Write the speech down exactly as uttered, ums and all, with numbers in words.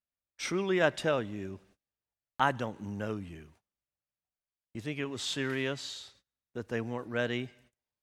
Truly I tell you, I don't know you. You think it was serious that they weren't ready